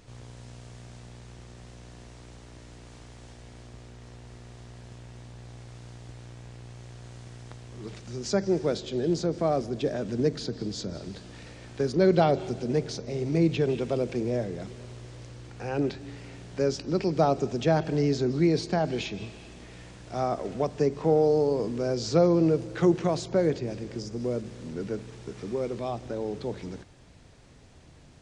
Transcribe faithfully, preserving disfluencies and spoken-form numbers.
The second question, insofar as the, uh, the N I Cs are concerned, there's no doubt that the N I Cs are a major and developing area, and there's little doubt that the Japanese are re-establishing uh, what they call their zone of co-prosperity, I think is the word, the, the, the word of art they're all talking about.